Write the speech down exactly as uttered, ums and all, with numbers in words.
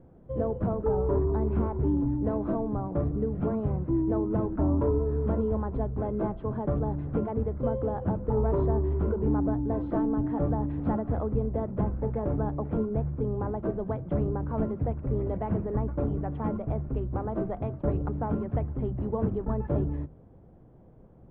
No pogo, unhappy, no homo, new brands, no logos. Money on my juggler, natural hustler. Think I need a smuggler up in Russia. You could be my butler, shine my cutler. Shout out to Oyenda, that's the guzzler. Okay, next thing, my life is a wet dream. I call it a sex scene, the bag is a nice tease. I tried to escape, my life is an X-ray. I'm sorry, a sex tape, you only get one take.